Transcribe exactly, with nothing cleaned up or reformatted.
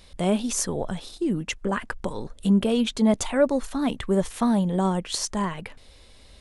There he saw a huge black bull engaged in a terrible fight with a fine large stag.